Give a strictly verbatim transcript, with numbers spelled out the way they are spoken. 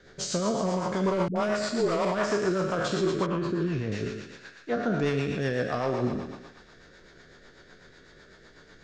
são uma Câmara mais plural, mais representativa do ponto de vista de gênero. E é também é, algo